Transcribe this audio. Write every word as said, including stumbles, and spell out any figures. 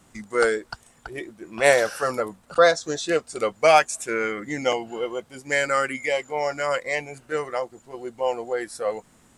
but man, from the craftsmanship to the box to, you know, what, what this man already got going on and this build, I'm completely blown away. So